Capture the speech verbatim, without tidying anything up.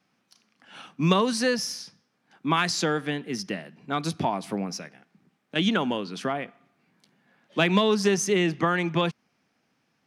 Moses, my servant, is dead. Now just pause for one second. Now you know Moses, right? Like Moses is burning bush.